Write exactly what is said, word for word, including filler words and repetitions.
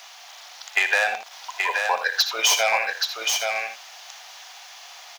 hidden, hidden expression, expression.